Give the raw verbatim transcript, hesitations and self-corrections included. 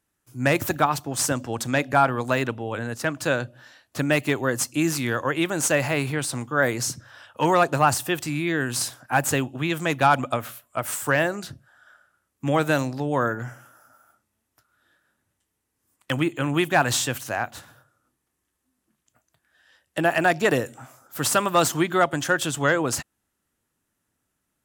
make the gospel simple, to make God relatable, and attempt to, to make it where it's easier, or even say, hey, here's some grace. Over like the last fifty years, I'd say we have made God a, a friend more than Lord. And, we, and we've got to shift that. And I, and I get it. For some of us, we grew up in churches where it was